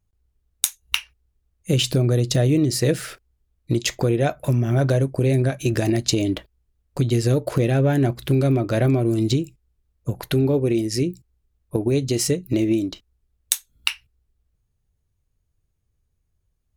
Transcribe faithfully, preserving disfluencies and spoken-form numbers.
Ekitongore kya UNICEF nikikorera omu mahanga garikurenga igana kyenda kugyezaho kuhwera abaana kutunga amagara marungi, okutunga oburinzi, obwegyese n'ebindi.